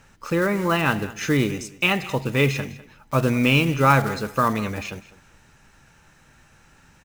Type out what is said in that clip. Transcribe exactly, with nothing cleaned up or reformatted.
Clearing land of trees and cultivation are the main drivers of farming emissions.